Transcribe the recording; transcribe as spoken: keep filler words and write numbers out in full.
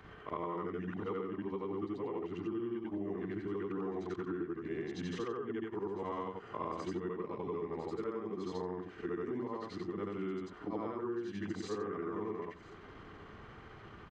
Um, and you have people that love this as well, which is really, really cool. And you get to like your own scripted games. So you start to get a profile, uh, so you might upload them also download the song, you got inboxes with messages, libraries, you can start on your own.